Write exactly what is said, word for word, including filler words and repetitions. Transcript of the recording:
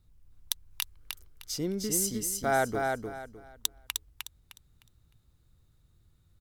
Chimbisi Pado.